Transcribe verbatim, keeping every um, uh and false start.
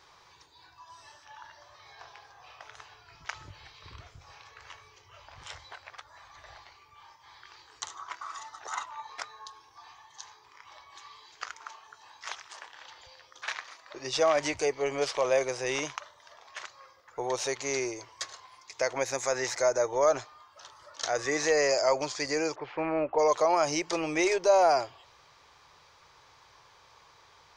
Vou deixar uma dica aí para os meus colegas aí, para você que está começando a fazer escada agora. Às vezes é, alguns pedreiros costumam colocar uma ripa no meio da